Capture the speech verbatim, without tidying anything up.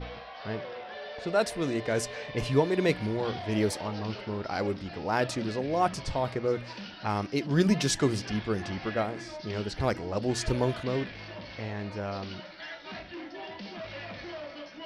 right? So that's really it, guys. If you want me to make more videos on monk mode, I would be glad to. There's a lot to talk about. Um, it really just goes deeper and deeper, guys. You know, there's kind of like levels to monk mode, and um,